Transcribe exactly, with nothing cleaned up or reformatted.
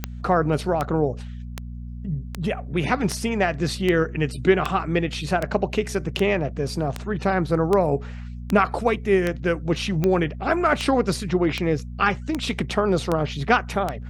card and let's rock and roll. Yeah, we haven't seen that this year, and it's been a hot minute. She's had a couple kicks at the can at this now, three times in a row. Not quite the, the what she wanted. I'm not sure what the situation is. I think she could turn this around. She's got time.